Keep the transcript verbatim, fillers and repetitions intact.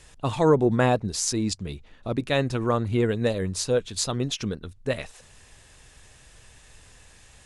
A horrible madness seized me. I began to run here and there in search of some instrument of death.